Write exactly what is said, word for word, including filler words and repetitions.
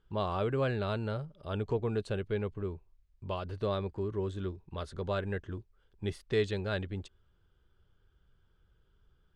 మా ఆవిడ వాళ్ళ నాన్న అనుకోకుండా చనిపోయినప్పుడు బాధతో ఆమెకు రోజులు మసకబారినట్లు, నిస్తేజంగా అనిపించింది.